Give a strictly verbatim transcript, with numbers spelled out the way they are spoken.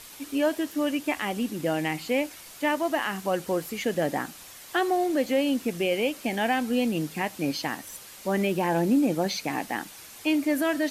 احتیاط طوری که علی بیدار نشه جواب احوال پرسیشو دادم، اما اون به جای اینکه بره کنارم روی نیمکت نشست. با نگرانی نگاش کردم. انتظار داشت